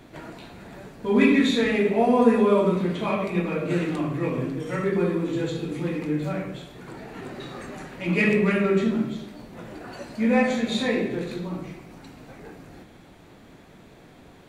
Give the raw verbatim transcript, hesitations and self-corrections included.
But we could save all the oil that they're talking about getting off drilling if everybody was just inflating their tires and getting regular tune-ups. You'd actually save just as much.